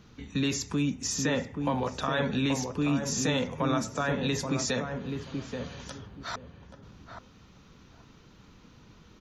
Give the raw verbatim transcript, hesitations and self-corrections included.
l'Esprit Saint. One more time, l'Esprit Saint. One last time, l'Esprit Saint.